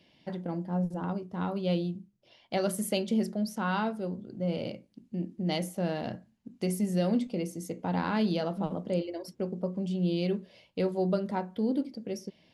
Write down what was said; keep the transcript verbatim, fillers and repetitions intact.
para um casal e tal, e aí ela se sente responsável, né, nessa decisão de querer se separar, e ela fala para ele, não se preocupa com dinheiro, eu vou bancar tudo que tu precisar